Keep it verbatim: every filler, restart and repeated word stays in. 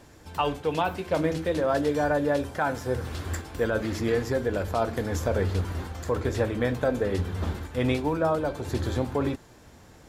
automáticamente le va a llegar allá el cáncer de las disidencias de las FARC en esta región, porque se alimentan de ello. En ningún lado de la Constitución política